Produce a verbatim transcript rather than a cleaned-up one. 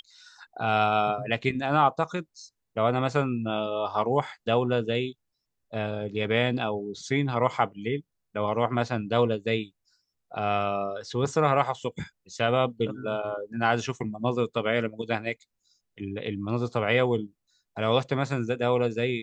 آه لكن انا اعتقد لو انا مثلا آه هروح دوله زي آه اليابان او الصين هروحها بالليل. لو هروح مثلا دوله زي آه سويسرا هروح الصبح، بسبب ال- آه، ان انا عايز اشوف المناظر الطبيعيه اللي موجوده هناك. ال- المناظر الطبيعيه وال... لو رحت مثلا زي دوله زي